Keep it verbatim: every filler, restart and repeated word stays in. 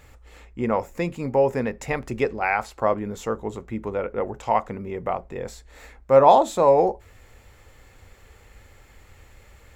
you know, thinking both in attempt to get laughs, probably in the circles of people that, that were talking to me about this, but also